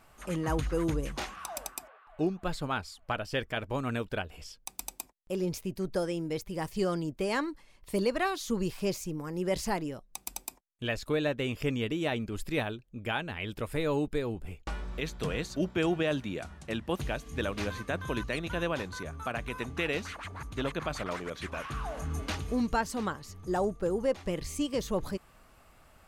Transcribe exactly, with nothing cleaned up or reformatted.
en la U P V. Un paso más para ser carbono neutrales. El Instituto de Investigación I T E A M celebra su vigésimo aniversario. La Escuela de Ingeniería Industrial gana el trofeo U P V. Esto es U P V al Día, el podcast de la Universidad Politécnica de Valencia, para que te enteres de lo que pasa en la universidad. Un paso más, la U P V persigue su objetivo.